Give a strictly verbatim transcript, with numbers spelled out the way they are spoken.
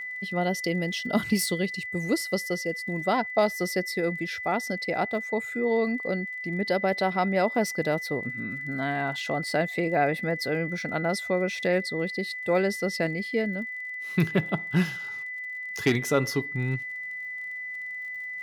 Ich war das den Menschen auch nicht so richtig bewusst, was das jetzt nun war. War es das jetzt hier irgendwie Spaß, eine Theatervorführung? Und die Mitarbeiter haben ja auch erst gedacht so: „Hm, na ja, Schornsteinfeger habe ich mir jetzt irgendwie 'n bisschen anders vorgestellt. So richtig doll ist das ja nicht hier, ne?“ Trainingsanzug, hm.